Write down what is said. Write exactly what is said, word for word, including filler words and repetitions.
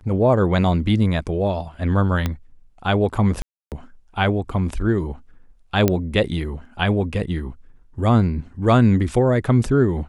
The water went on beating at the wall and murmuring, "I will come through, I will come through, I will get you, I will get you. Run, run before I come through."